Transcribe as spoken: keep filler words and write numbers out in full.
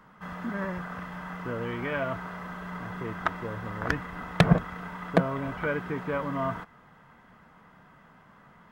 Alright, so there you go. I taped this guy already. So we're going to try to take that one off.